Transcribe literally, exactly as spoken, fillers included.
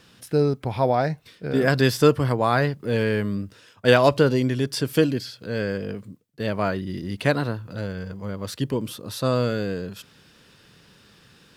Et sted på Hawaii. Det er det et sted på Hawaii, øh, og jeg opdagede det egentlig lidt tilfældigt, øh, da jeg var i, i Canada, øh, hvor jeg var skibums, og så... Øh,